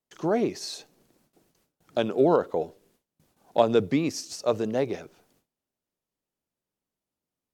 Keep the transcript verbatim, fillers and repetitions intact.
Grace, an oracle on the beasts of the Negev.